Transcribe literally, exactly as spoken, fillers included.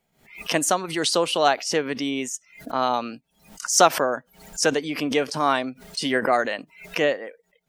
can some of your social activities um, suffer so that you can give time to your garden?